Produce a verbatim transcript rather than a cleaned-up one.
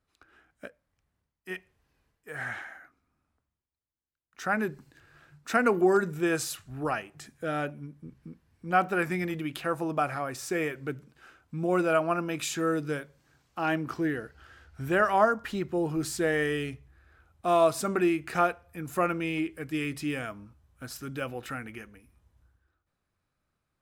It, uh, trying to trying to word this right. Uh, not that I think I need to be careful about how I say it, but more that I want to make sure that I'm clear. There are people who say, oh, somebody cut in front of me at the A T M. That's the devil trying to get me.